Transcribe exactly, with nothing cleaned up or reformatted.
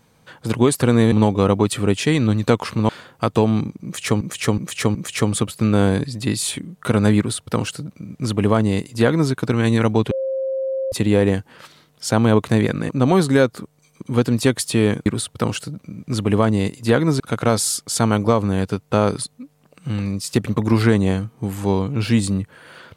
С другой стороны, много о работе врачей, но не так уж много о том, в чем, в чем, в чем, в чем, собственно, здесь коронавирус, потому что заболевания и диагнозы, которыми они работают в материале, самые обыкновенные. На мой взгляд, в этом тексте вирус, потому что заболевания и диагнозы как раз самое главное — это та степень погружения в жизнь